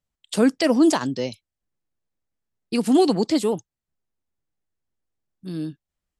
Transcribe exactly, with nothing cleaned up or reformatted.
절대로 혼자 안 돼. 이거 부모도 못 해줘. 음.